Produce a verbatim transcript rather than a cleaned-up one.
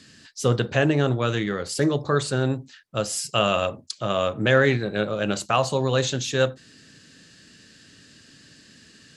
So depending on whether you're a single person, a, uh, uh, married in a spousal relationship,